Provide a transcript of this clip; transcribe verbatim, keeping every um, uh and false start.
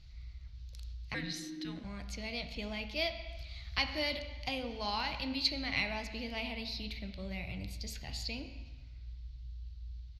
I just don't want to. I didn't feel like it. I put a lot in between my eyebrows because I had a huge pimple there and it's disgusting.